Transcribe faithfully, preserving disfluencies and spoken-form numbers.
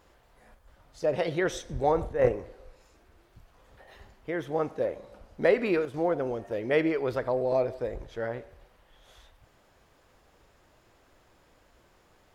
said, hey, here's one thing. Here's one thing. Maybe it was more than one thing. Maybe it was like a lot of things, right?